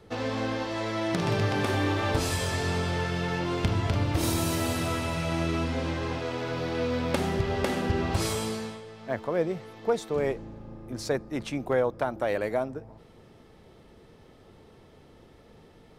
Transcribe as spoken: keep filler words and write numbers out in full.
Ecco, vedi? Questo è il, il cinquecentottanta Elegant.